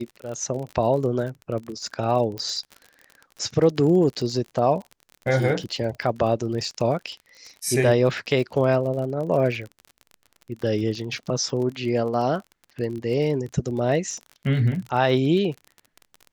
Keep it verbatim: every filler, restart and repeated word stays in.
para São Paulo, né, para buscar os, os produtos e tal, que, que tinha acabado no estoque. Sim. E daí eu fiquei com ela lá na loja. E daí a gente passou o dia lá, vendendo e tudo mais. Uhum. Aí,